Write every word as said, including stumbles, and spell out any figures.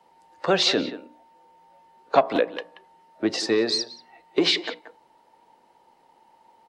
Persian couplet which says, Ishq